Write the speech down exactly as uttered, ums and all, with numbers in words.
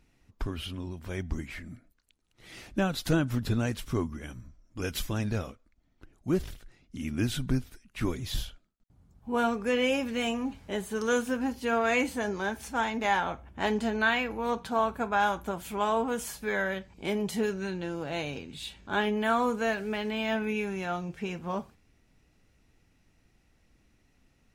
personal vibration. Now it's time for tonight's program. Let's find out with Elizabeth Joyce. Well, good evening. It's Elizabeth Joyce, and let's find out. And tonight we'll talk about the flow of spirit into the new age. I know that many of you young people